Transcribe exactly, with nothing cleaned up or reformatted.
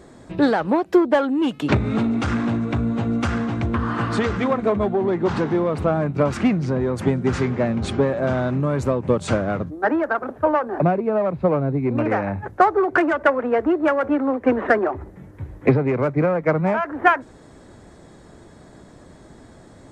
La moto del Miqui. Sí, diuen que el meu públic objectiu està entre els quinze i els vint-i-cinc anys. Bé, eh, no és del tot cert. Maria de Barcelona. Maria de Barcelona, digui'm, Maria. Mira, tot el que jo t'hauria dit ja ho ha dit l'últim senyor. És a dir, retirar de carnet... Exacte.